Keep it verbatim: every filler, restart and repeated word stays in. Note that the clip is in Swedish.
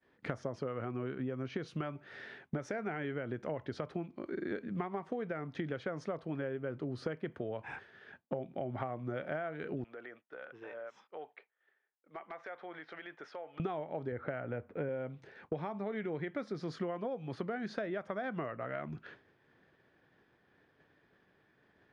kastar sig över henne och ger en kyss. Men, men sen är han ju väldigt artig. Så att hon, man, man får ju den tydliga känslan att hon är väldigt osäker på om, om han är ond eller inte. Yes. Och man, man ser att hon liksom vill inte somna av det skälet. Och han har ju då, helt plötsligt så slår han om och så börjar han ju säga att han är mördaren.